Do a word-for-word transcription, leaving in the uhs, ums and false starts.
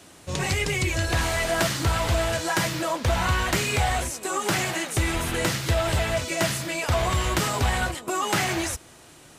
Baby, you light up my world like nobody else. The way that you flip your hair gets me overwhelmed. But when you